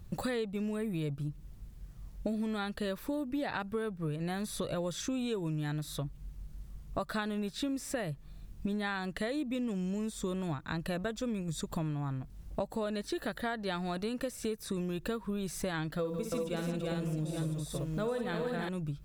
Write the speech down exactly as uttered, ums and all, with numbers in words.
Kwae bi mu awia bi. Ohunu ankayefo bi a abrebre nanso e wo hruye onua no so. Oka no ni chim se minya ankai bi num munso no a anka bejo mi nsukom no ano. Oko na chi kakra de ahoden kase etu mirika huri se anka obisi dua no so. Na wanya anka no bi.